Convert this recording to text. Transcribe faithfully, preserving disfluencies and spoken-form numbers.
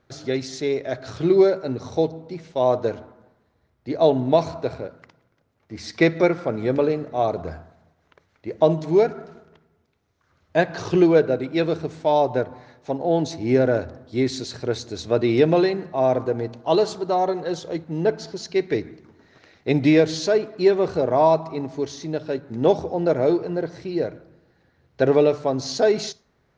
As jy sê, ek glo in God die Vader, die Almagtige, die Skepper van hemel en aarde. Die antwoord, ek glo dat die ewige Vader van ons Here Jesus Christus, wat die hemel en aarde met alles wat daarin is, uit niks geskep het, en deur sy ewige raad en voorsienigheid nog onderhou en regeer, terwille van sy